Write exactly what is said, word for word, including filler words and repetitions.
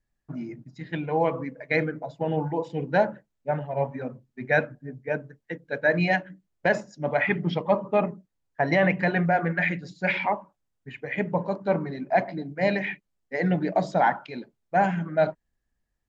الفسيخ اللي هو بيبقى جاي من اسوان والاقصر ده يا نهار ابيض، بجد بجد في حته تانيه. بس ما بحبش اكتر. خلينا نتكلم بقى من ناحيه الصحه، مش بحب اكتر من الاكل المالح لانه بيأثر على الكلى. مهما